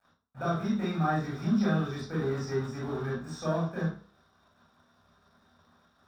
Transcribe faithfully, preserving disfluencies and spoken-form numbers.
Davi tem mais de vinte anos de experiência em desenvolvimento de software.